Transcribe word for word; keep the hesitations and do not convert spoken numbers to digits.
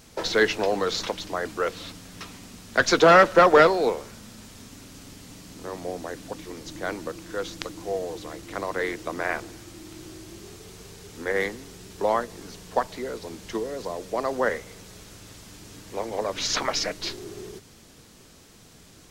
The station almost stops my breath. Exeter, farewell. No more my fortunes can but curse the cause. I cannot aid the man. Maine, Blois, Poitiers, and Tours are one away. Long all of Somerset.